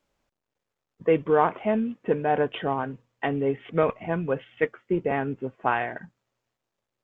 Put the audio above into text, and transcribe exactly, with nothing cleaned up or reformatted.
They brought him to Metatron, and they smote him with sixty bands of fire.